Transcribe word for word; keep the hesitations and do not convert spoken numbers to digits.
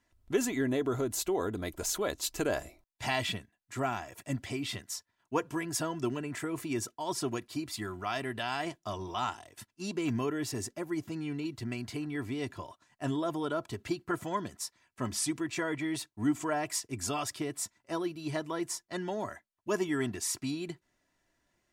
Visit your neighborhood store to make the switch today. Passion, drive, and patience. What brings home the winning trophy is also what keeps your ride or die alive. eBay Motors has everything you need to maintain your vehicle and level it up to peak performance, from superchargers, roof racks, exhaust kits, L E D headlights, and more. Whether you're into speed